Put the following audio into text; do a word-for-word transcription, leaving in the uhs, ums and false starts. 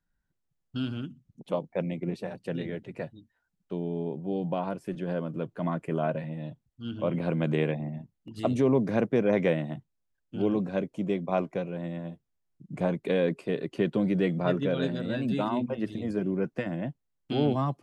हम्म हम्म। Job करने के लिए शहर चले गए, ठीक है। तो वो बाहर से जो है मतलब कमा के ला रहे हैं हम्म और हम्म, घर में दे रहे हैं। जी। अब जो लोग घर पे रह गए हैं वो हम्म। लोग घर की देखभाल कर रहे हैं, घर के खे, खेतों की देखभाल खेती कर बाड़ी रहे कर हैं, रहे हैं, यानी जी जी गांव में जी जी। जितनी जरूरतें हैं वो हम्म। वहाँ